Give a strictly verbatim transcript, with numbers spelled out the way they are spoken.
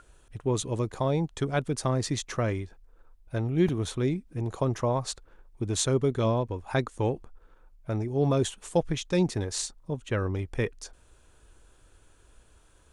It was of a kind to advertise his trade, and ludicrously in contrast with the sober garb of Hagthorpe and the almost foppish daintiness of Jeremy Pitt.